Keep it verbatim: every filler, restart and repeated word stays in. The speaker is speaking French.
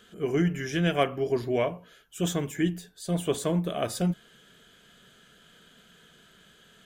Rue du Général Bourgeois, soixante-huit, cent soixante à Saint-Étienne.